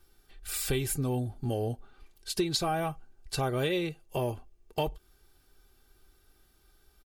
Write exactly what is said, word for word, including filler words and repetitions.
Faith No More. Sten Sejer takker af og op.